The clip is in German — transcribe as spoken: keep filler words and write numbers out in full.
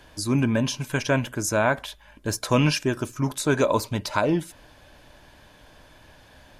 gesunde Menschenverstand gesagt, dass tonnenschwere Flugzeuge aus Metall